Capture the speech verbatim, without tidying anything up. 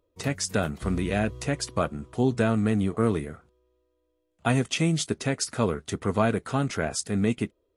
Text done from the Add Text button pull-down menu earlier. I have changed the text color to provide a contrast and make it